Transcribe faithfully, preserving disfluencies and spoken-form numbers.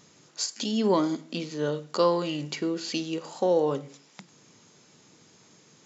Steven is going to see Horn.